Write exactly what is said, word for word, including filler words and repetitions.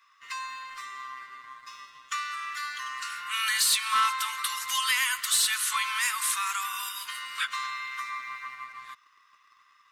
Nesse mar tão turbulento, cê foi meu farol.